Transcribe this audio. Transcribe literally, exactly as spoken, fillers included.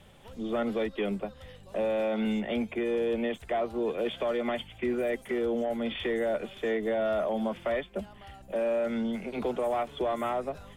dos anos oitenta, um, em que, neste caso, a história mais precisa é que um homem chega, chega a uma festa, um, encontra lá a sua amada